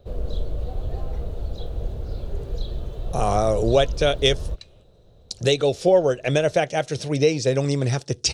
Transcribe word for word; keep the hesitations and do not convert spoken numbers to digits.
Uh, what uh, if they go forward? As a matter of fact, after three days, they don't even have to